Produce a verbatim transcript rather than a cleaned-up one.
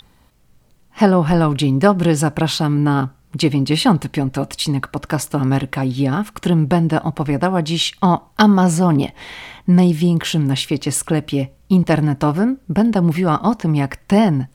Hello, hello, dzień dobry. Zapraszam na dziewięćdziesiąty piąty odcinek podcastu Ameryka i ja, w którym będę opowiadała dziś o Amazonie, największym na świecie sklepie internetowym. Będę mówiła o tym, jak ten